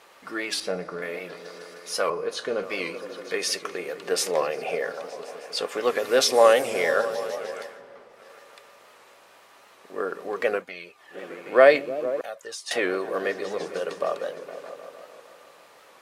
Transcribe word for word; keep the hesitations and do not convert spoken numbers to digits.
greased and a grade. So it's going to be basically at this line here. So if we look at this line here, we're, we're going to be right at this two, or maybe a little bit above it.